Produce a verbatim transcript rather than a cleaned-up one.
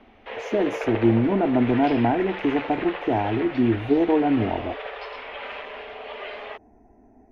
scelse di non abbandonare mai la chiesa parrocchiale di Verolanuova.